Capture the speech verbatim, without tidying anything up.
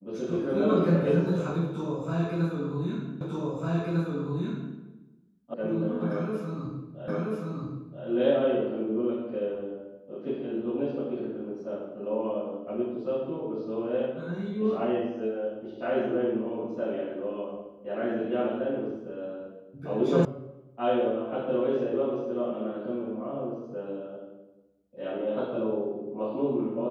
بس ت الفكرة إن أنا تقريبًا كان باحس بيغني حبيبته حاجة كده في الأغنية ته حاجة كده في الأغنية؟ كان برضك عارفها أنا، عارفها أنا. اللي هي أيوه كان بيقول لك فك الأغنية اسمها فكرة المِتساب، إن هو حبيبته سابته بس هو إيه، مش أيوه. عايز مش عايز يبيّن إن هو متساب يعني اللي هو يعني عايز يرجع لها تاني بس ب أو مش عايز يقف أيوه، حتى لو هي سايباه بس لأ، أنا هاكمّل معاها بس يعني حتى لو مخنوق من حوار